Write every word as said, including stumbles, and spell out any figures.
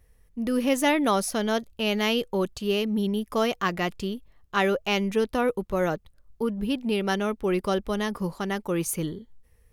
দুহেজাৰ ন চনত এন আই অ' টিয়ে মিনিকয় আগাটি আৰু এণ্ড্ৰটৰ ওপৰত উদ্ভিদ নিৰ্মাণৰ পৰিকল্পনা ঘোষণা কৰিছিল।